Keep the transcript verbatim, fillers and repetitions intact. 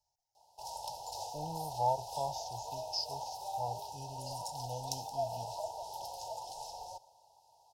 Unu vorto sufiĉus por ili neniigi.